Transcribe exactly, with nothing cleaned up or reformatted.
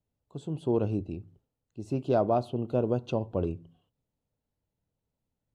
कुसुम सो रही थी। किसी की आवाज़ सुनकर वह चौंक पड़ी।